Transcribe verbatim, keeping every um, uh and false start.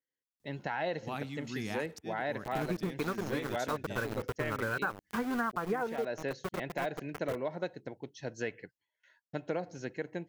انت عارف انت بتمشي ازاي وعارف عقلك بيمشي ازاي وعارف انت تقدر تعمل ايه تمشي على اساسه. يعني انت عارف ان انت لو لوحدك انت ما كنتش هتذاكر، فانت رحت ذاكرت انت